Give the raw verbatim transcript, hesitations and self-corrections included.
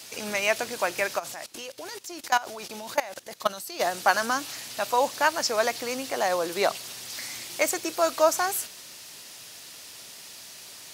inmediato que cualquier cosa. Y una chica, wikmujer, desconocida en Panamá, la fue a buscar, la llevó a la clínica y la devolvió. Ese tipo de cosas